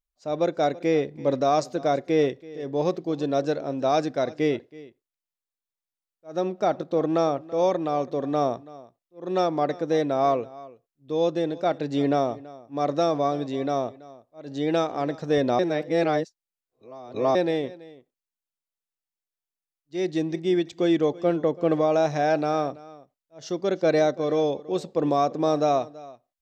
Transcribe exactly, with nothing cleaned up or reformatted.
ਸਬਰ ਕਰਕੇ, ਬਰਦਾਸ਼ਤ ਕਰਕੇ ਤੇ ਬਹੁਤ ਕੁਝ ਨਜ਼ਰ ਅੰਦਾਜ਼ ਕਰਕੇ। ਕਦਮ ਘੱਟ ਤੁਰਨਾ, ਟੌਰ ਨਾਲ ਤੁਰਨਾ, ਤੁਰਨਾ ਮੜਕ ਦੇ ਨਾਲ, ਦੋ ਦਿਨ ਘੱਟ ਜੀਣਾ, ਮਰਦਾਂ ਵਾਂਗ ਜੀਣਾ, ਪਰ ਜੀਣਾ ਅਣਖ ਦੇ ਨਾਲ ਨੇ। ਜੇ ਜ਼ਿੰਦਗੀ ਵਿੱਚ ਕੋਈ ਰੋਕਣ ਟੋਕਣ ਵਾਲਾ ਹੈ ਨਾ ਤਾਂ ਸ਼ੁਕਰ ਕਰਿਆ ਕਰੋ ਉਸ ਪਰਮਾਤਮਾ ਦਾ